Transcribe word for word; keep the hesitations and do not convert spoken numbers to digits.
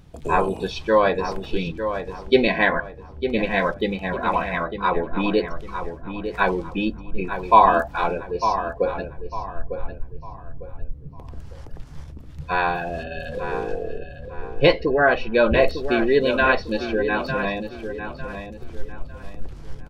I will destroy this machine. Give me a hammer. Give me a hammer. Give me a hammer. I want a hammer. I will beat it. I will beat it. I will beat the car out of this equipment. Uh, hint to where I should go next would be really nice, Mister Announcer Man.